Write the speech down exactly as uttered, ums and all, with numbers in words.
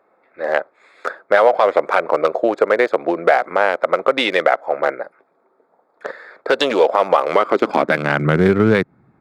นะฮะแม้ว่าความสัมพันธ์ของทั้งคู่จะไม่ได้สมบูรณ์แบบมากแต่มันก็ดีในแบบของมันนะเธอจึงอยู่กับความหวังว่าเขาจะขอแต่งงานมาเรื่อยๆ